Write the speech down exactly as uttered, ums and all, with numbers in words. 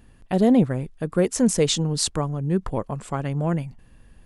At any rate, a great sensation was sprung on Newport on Friday morning.